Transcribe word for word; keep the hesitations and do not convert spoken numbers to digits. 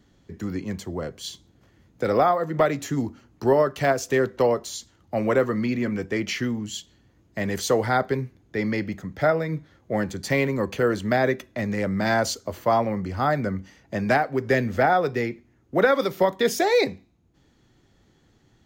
through the interwebs, that allow everybody to broadcast their thoughts on whatever medium that they choose. And if so happen, they may be compelling or entertaining or charismatic, and they amass a following behind them. And that would then validate whatever the fuck they're saying.